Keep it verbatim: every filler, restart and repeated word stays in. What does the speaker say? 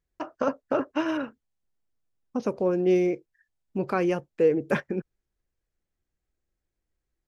パソコンに向かい合ってみたいな。